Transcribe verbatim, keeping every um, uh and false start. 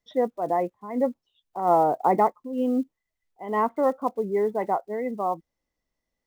ship, but I kind of uh, I got clean, and after a couple years, I got very involved